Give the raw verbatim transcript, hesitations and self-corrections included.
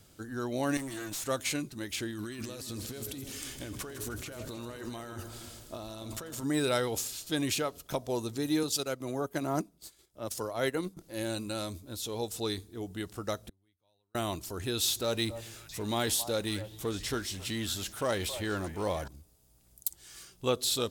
your warning, your instruction to make sure you read lesson fifty and pray for Chaplain Reitmeyer. Um, pray for me that I will finish up a couple of the videos that I've been working on uh, for Item, and um, and so hopefully it will be a productive week all around for his study, for my study, for the Church of Jesus Christ here and abroad. Let's uh,